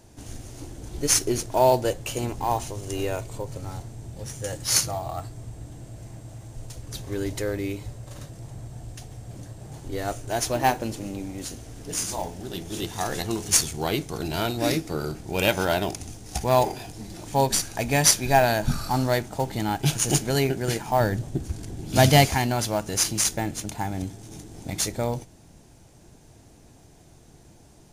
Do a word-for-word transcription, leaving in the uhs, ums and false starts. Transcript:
This is all that came off of the uh, coconut with that saw. It's really dirty. Yep, that's what happens when you use it. This is all really, really hard. I don't know if this is ripe or non-ripe or whatever. I don't... Well, folks, I guess we got a unripe coconut because it's really, really hard. My dad kind of knows about this. He spent some time in Mexico.